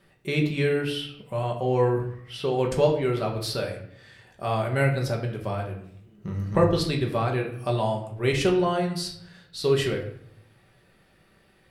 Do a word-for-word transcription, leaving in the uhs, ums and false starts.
eight years uh, or so, or twelve years, I would say, uh, Americans have been divided, mm-hmm. purposely divided along racial lines, socio